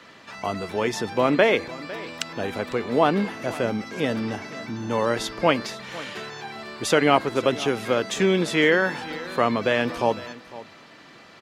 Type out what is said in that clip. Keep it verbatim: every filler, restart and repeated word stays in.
on the voice of Bombay, ninety-five point one F M in Norris Point. We're starting off with a bunch of uh, tunes here from a band called